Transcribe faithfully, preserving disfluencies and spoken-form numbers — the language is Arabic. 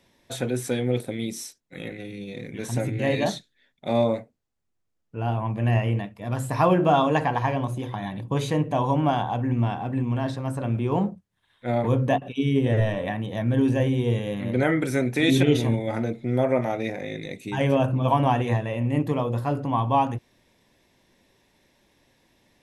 عشان لسه يوم الخميس يعني لسه الخميس الجاي ده؟ هنناقش. اه. لا ربنا يعينك، بس حاول بقى اقول لك على حاجه نصيحه، يعني خش انت وهم قبل ما قبل المناقشه مثلا بيوم، اه، وابدا ايه يعني اعملوا زي بنعمل برزنتيشن سيميوليشن. وهنتمرن عليها يعني اكيد. ايوه اتمرنوا عليها، لان انتوا لو دخلتوا مع بعض